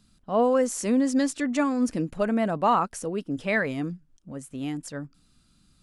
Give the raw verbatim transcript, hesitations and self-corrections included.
"Oh, as soon as Mister Jones can put him in a box so we can carry him," was the answer.